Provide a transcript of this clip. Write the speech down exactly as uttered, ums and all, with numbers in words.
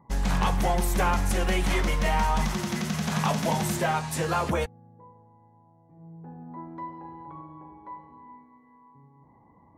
I won't stop till they hear me now. I won't stop till I win.